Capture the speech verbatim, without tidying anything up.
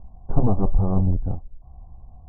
Kameraparameter